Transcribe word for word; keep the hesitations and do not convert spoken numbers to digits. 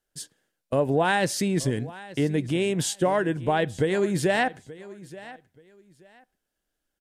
of last season in the game started by Bailey Zappe.